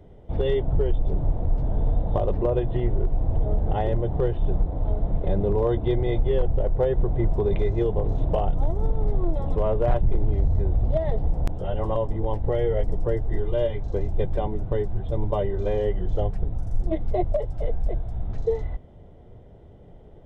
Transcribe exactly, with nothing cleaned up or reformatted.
Saved Christian. By the blood of Jesus, I am a Christian. And the Lord gave me a gift. I pray for people that get healed on the spot. Oh. So I was asking you, because yes. I don't know if you want prayer, I could pray for your leg, but he kept telling me to pray for something about your leg or something.